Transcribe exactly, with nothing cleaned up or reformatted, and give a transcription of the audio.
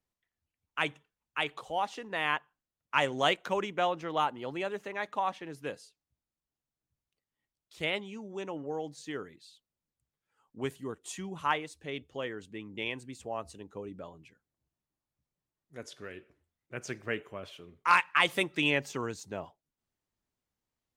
I I caution that. I like Cody Bellinger a lot. And the only other thing I caution is this. Can you win a World Series with your two highest paid players being Dansby Swanson and Cody Bellinger? That's great. That's a great question. I, I think the answer is no.